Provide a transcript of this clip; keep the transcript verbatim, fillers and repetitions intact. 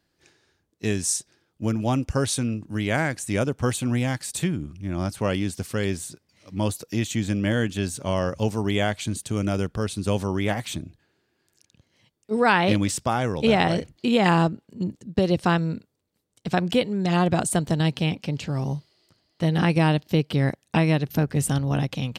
is when one person reacts, the other person reacts too. You know, that's where I use the phrase, most issues in marriages are overreactions to another person's overreaction. Right. And we spiral that yeah, way. Yeah. But if I'm, if I'm getting mad about something I can't control, then I got to figure, I got to focus on what I can